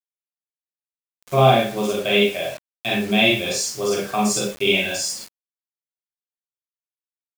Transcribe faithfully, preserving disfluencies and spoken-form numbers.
Clive was a baker, and Mavis was a concert pianist.